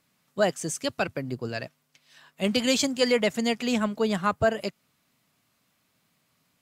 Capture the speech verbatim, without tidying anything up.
वो एक्सिस के परपेंडिकुलर है। इंटीग्रेशन के लिए डेफिनेटली हमको यहाँ पर एक